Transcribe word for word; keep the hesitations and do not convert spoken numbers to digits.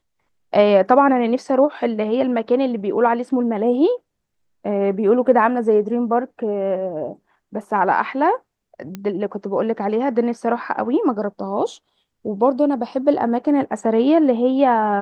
آه طبعا انا نفسي اروح اللي هي المكان اللي بيقولوا عليه اسمه الملاهي. آه بيقولوا كده عامله زي دريم بارك، آه بس على احلى. دي اللي كنت بقولك عليها، ده نفسي اروحها قوي، ما جربتهاش. وبرضه انا بحب الاماكن الاثريه اللي هي